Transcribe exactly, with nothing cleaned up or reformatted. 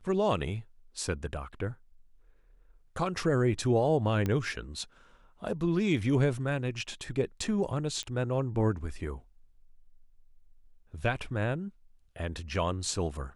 "Trelawney," said the doctor, "contrary to all my notions, I believe you have managed to get two honest men on board with you." That man and John Silver.